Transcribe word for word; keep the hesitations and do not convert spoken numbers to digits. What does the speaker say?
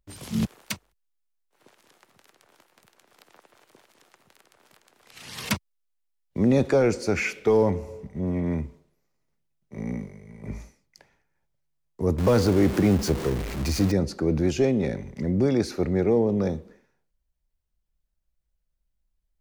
Мне кажется, что м- м- вот базовые принципы диссидентского движения были сформированы